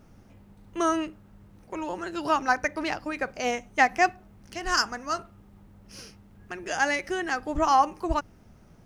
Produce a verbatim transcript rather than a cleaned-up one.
มึงกูรู้ว่ามันคือความรักแต่กูอยากคุยกับเออยากแค่แค่ถามมันว่ามันเกิดอะไรขึ้นอ่ะกูพร้อมกูพร้อม